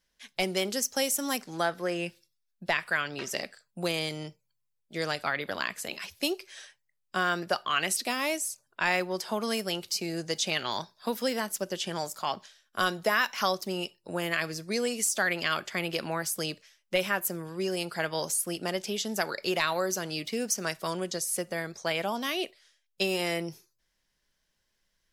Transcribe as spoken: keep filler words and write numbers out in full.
And then just play some like lovely background music when you're like already relaxing. I think um, the Honest Guys, I will totally link to the channel. Hopefully that's what the channel is called. Um, that helped me when I was really starting out trying to get more sleep. They had some really incredible sleep meditations that were eight hours on YouTube. So my phone would just sit there and play it all night. And